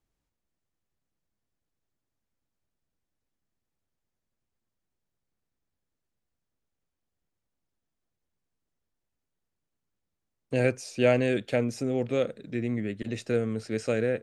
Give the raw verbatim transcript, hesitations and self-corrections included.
Evet, yani kendisini orada dediğim gibi geliştirememesi vesaire